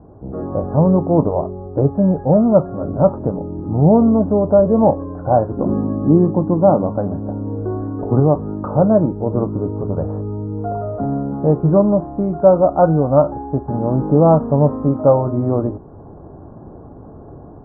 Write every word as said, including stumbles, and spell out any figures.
サウンドコードは別に音楽がなくても無音の状態でも使えるということが分かりました。これはかなり驚くべきことです。え既存のスピーカーがあるような施設においてはそのスピーカーを利用でき